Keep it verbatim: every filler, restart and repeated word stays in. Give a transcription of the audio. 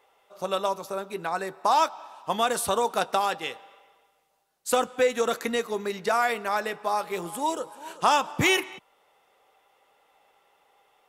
सल्लल्लाहु अलैहि वसल्लम की नाले पाक हमारे सरों का ताज है। सर पे जो रखने को मिल जाए नाले पाक है हुजूर, हाँ फिर